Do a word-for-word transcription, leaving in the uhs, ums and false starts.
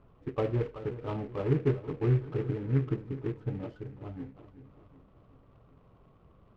и поддержка страны правительства будет скреплены Конституцией нашей страны.